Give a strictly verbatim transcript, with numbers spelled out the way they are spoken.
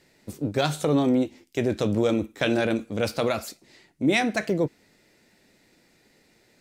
w gastronomii, kiedy to byłem kelnerem w restauracji. Miałem takiego